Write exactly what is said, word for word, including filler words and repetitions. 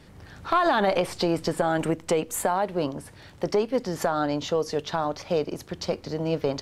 Highliner S G is designed with deep side wings. The deeper design ensures your child's head is protected in the event